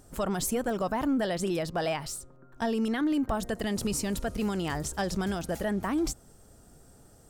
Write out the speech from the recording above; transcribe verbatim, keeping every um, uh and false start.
Formació del Govern de les Illes Balears. Eliminam l'impost de transmissions patrimonials als menors de trenta anys